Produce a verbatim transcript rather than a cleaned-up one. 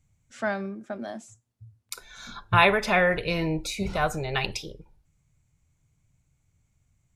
from from this? I retired in two thousand nineteen.